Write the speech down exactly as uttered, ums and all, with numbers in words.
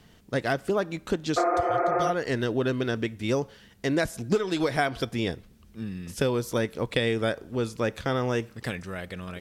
Like, I feel like you could just talk about it and it wouldn't have been a big deal. And that's literally what happens at the end. Mm. So it's like, okay, that was like kind of like... They're kind of dragging on it.